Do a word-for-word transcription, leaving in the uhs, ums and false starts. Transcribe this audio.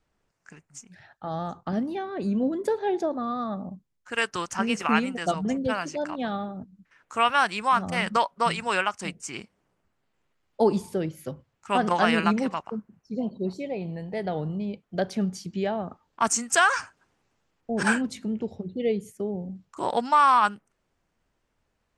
그랬지. 아, 아니야. 이모 혼자 살잖아. 그래도 자기 이모 집 그 이모 아닌데도 남는 게 불편하실까 봐. 시간이야. 그러면 아, 이모한테 너, 너 이모 연락처 응. 있지? 어, 있어, 있어. 그럼 아니, 너가 아니, 이모 연락해봐봐. 지금, 지금 거실에 있는데, 나 언니, 나 지금 집이야. 아, 진짜? 어, 이모 지금 또 거실에 있어. 그 엄마